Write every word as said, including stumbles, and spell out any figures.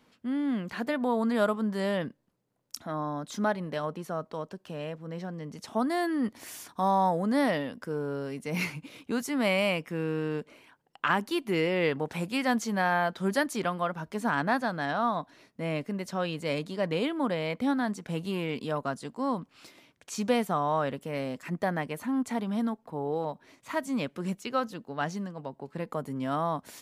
음, 다들 뭐 오늘 여러분들 어, 주말인데 어디서 또 어떻게 보내셨는지. 저는 어, 오늘 그 이제 요즘에 그 아기들 뭐 백일잔치나 돌잔치 이런 거를 밖에서 안 하잖아요. 네, 근데 저희 이제 아기가 내일 모레 태어난 지 백 일이어가지고 집에서 이렇게 간단하게 상 차림 해놓고 사진 예쁘게 찍어주고 맛있는 거 먹고 그랬거든요.